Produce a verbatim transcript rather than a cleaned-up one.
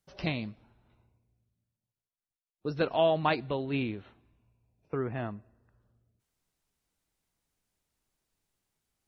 came was that all might believe through him.